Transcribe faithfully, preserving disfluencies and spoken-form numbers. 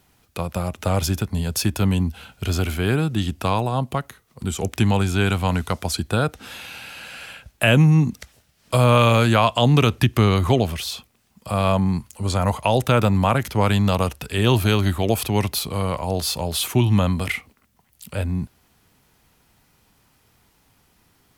Dat, daar, daar zit het niet. Het zit hem in reserveren, digitaal aanpak, dus optimaliseren van uw capaciteit. En uh, ja, andere type golvers. Um, we zijn nog altijd een markt waarin dat er heel veel gegolfd wordt uh, als, als full member. En